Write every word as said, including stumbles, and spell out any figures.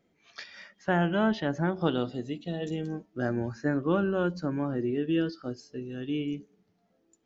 فرداش از هم خداحافظی کردیم و محسن قول داد تا ماه دیگه بیاد خواستگاری.